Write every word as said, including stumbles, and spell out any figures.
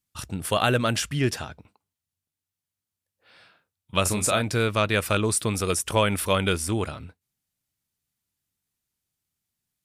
achten vor allem an Spieltagen. Was uns einte, war der Verlust unseres treuen Freundes Soran.